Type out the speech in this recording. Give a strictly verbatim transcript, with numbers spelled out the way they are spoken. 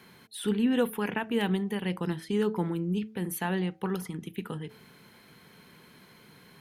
Su libro fue rápidamente reconocido como indispensable por los científicos de